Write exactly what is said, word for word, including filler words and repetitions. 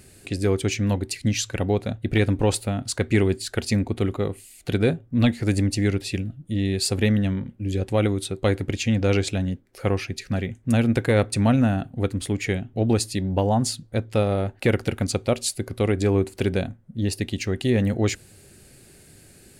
сделать очень много технической работы и при этом просто скопировать картинку только в три дэ, многих это демотивирует сильно. И со временем люди отваливаются по этой причине, даже если они хорошие технари. Наверное, такая оптимальная в этом случае область и баланс — это character концепт-артисты, которые делают в три дэ. Есть такие чуваки, и они очень...